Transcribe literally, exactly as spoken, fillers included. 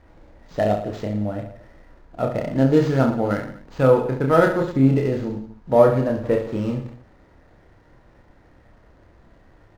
set up the same way. Okay, now this is important. So if the vertical speed is larger than fifteen,